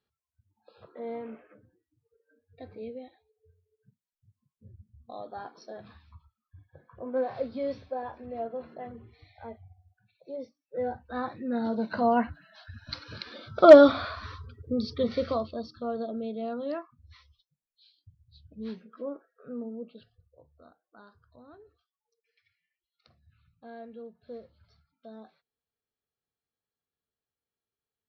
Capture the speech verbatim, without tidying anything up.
Um, Cadê? Oh, that's it. I'm gonna use that in the other thing. I used that in the other car. Oh, I'm just gonna take off this car that I made earlier. Here we go. And we'll just put that back on, and we'll put that